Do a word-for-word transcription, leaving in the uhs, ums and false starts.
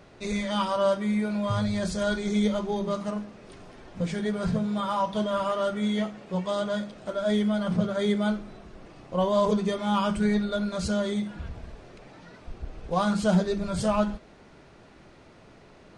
أعرابي وعن يساره أبو بكر فشرب ثم أعطى الأعرابي وقال الأيمن فالأيمن. رواه الجماعة إلا النسائي. وعن سهل بن سعد